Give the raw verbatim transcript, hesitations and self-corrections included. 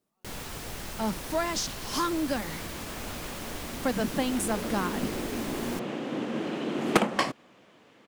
A fresh hunger for the things of God.